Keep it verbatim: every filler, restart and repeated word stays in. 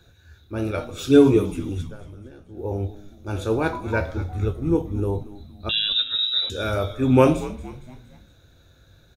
Mangila kusngeu yang ci usda mana tu ong man sawat ilat ilat kumlo kumlo a few months